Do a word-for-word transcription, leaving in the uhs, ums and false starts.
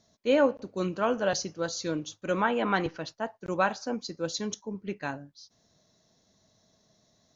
Té autocontrol de les situacions, però mai ha manifestat trobar-se en situacions complicades.